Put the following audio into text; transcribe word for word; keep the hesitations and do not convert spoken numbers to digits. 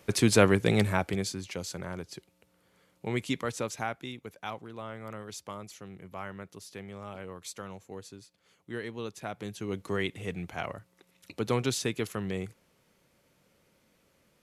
Attitude's everything, and happiness is just an attitude. When we keep ourselves happy without relying on a response from environmental stimuli or external forces, we are able to tap into a great hidden power. But don't just take it from me.